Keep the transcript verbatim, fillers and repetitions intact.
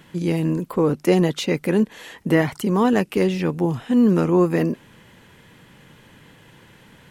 ين كو تينا تشكرن ده احتمالك جبو هن مروفن